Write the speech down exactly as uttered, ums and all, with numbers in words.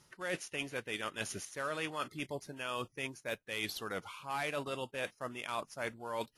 secrets, things that they don't necessarily want people to know, things that they sort of hide a little bit from the outside world.